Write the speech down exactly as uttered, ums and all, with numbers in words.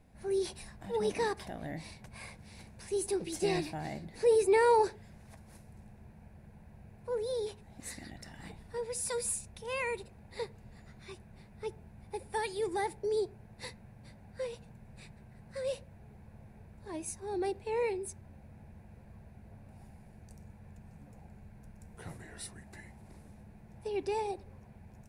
Lee, wake up. Kill her. Please don't I'm be terrified. dead. Please, no. Lee. He's gonna die. I was so scared. I, I, I thought you left me. I, I, I saw my parents. Come here, sweet pea. They're dead.